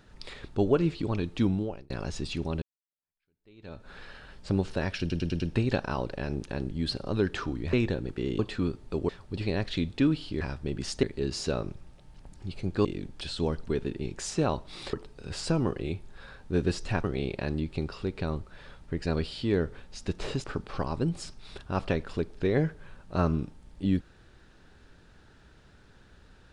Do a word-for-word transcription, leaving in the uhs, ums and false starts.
But what if you want to do more analysis? You want to data, some of the extra data out and and use another tool. You have data maybe go to the work. What you can actually do here have maybe there is um, you can go just work with it in Excel. A summary, this tab, and you can click on, for example, here statistics per province. After I click there, um, you